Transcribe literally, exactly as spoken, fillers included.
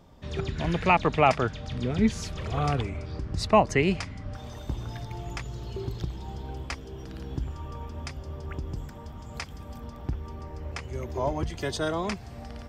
On the plopper plopper. Nice spotty. Spotty. Yo, Paul, what'd you catch that on?